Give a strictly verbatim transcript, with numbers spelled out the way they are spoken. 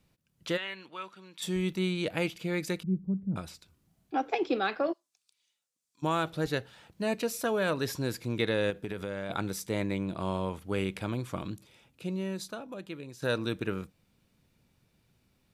Jan, welcome to the Aged Care Executive Podcast. Well, thank you, Michael. My pleasure. Now, just so our listeners can get a bit of an understanding of where you're coming from, can you start by giving us a little bit of